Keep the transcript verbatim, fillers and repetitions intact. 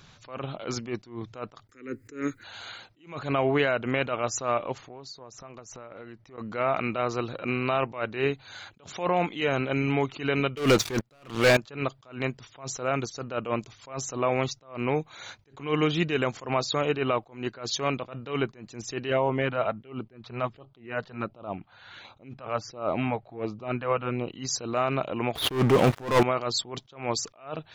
far azbetu ta taqtalat imakana wiyad meda gasa ofos wa sangasa ritiwaga andazal narbade da forum iyan an mokilan na dawlad filtar rancen naqalin tafasala da sadda da tafasala wanstano technologie de l'information et de la communication da dawlad tancin sediyawo meda ad-dawlad tancin afriqiya tan taram anta gasa amma ko wazdan da wadan isalan al-maqsud an forum gas warchamos ar